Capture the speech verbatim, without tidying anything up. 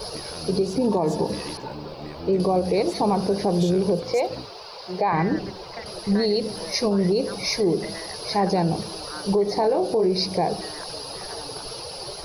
এটি একটি গল্প। এই গল্পের সমার্থক শব্দগুলি হচ্ছে গান, গীত, সঙ্গীত, সুর, সাজানো, গোছালো, পরিষ্কার।